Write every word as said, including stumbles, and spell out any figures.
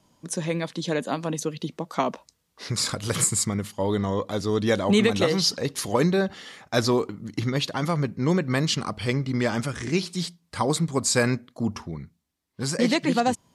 zu hängen, auf die ich halt jetzt einfach nicht so richtig Bock habe. Das hat letztens meine Frau genau, also die hat auch nee, gemeint, lass uns echt Freunde, also ich möchte einfach mit nur mit Menschen abhängen, die mir einfach richtig tausend Prozent gut tun. Das ist echt nee, wirklich, wichtig. Weil was